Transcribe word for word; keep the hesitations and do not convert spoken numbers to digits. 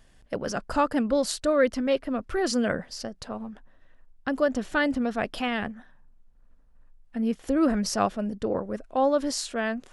"It was a cock and bull story to make him a prisoner," said Tom. "I'm going to find him if I can." And he threw himself on the door with all of his strength,